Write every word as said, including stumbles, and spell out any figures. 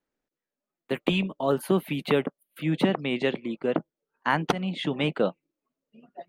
The team also featured future major leaguer Anthony Shoemaker.